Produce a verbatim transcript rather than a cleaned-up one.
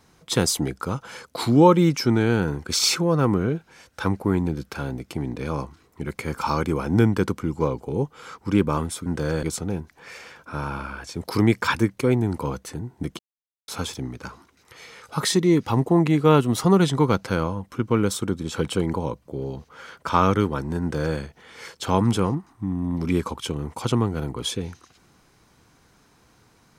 지 않습니까? 구월이 주는 그 시원함을 담고 있는 듯한 느낌인데요. 이렇게 가을이 왔는데도 불구하고 우리의 마음속에서는 아, 지금 구름이 가득 껴있는 것 같은 느낌 사실입니다. 확실히 밤 공기가 좀 서늘해진 것 같아요. 풀벌레 소리들이 절정인 것 같고 가을은 왔는데 점점 음, 우리의 걱정은 커져만 가는 것이